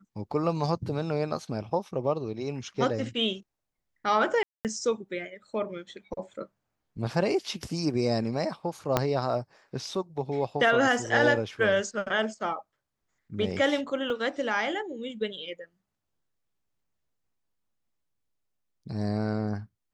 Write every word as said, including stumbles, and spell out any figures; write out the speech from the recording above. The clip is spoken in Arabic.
وكل ما احط منه ينقص، ما هي الحفرة برضه، ليه المشكلة حط يعني؟ فيه. هو عامة الثقب يعني الخرم مش الحفرة. ما فرقتش كتير يعني، ما هي حفرة هي ه- الثقب هو طب حفرة بس صغيرة هسألك شوية. سؤال صعب. بيتكلم ماشي. كل لغات العالم ومش بني آدم. آه